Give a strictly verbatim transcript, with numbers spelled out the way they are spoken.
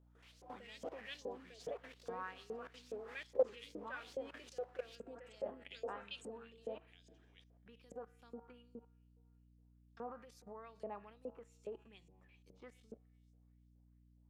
because of something out of this world, and I want to make a statement. It's just